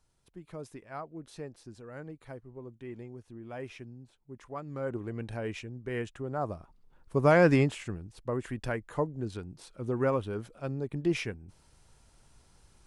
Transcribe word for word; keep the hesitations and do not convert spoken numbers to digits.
It's because the outward senses are only capable of dealing with the relations which one mode of limitation bears to another, for they are the instruments by which we take cognizance of the relative and the condition.